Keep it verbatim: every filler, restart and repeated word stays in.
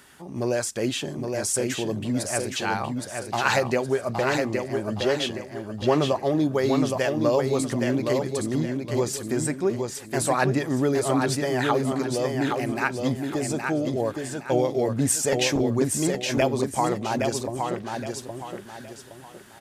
molestation, molestation, sexual abuse as a child. As a child. I had dealt with abandonment and rejection. One of the only ways that love was communicated to me was physically, and so I didn't really understand how you could love me and not be physical or or or be sexual with me. And that was a part of my dysfunction.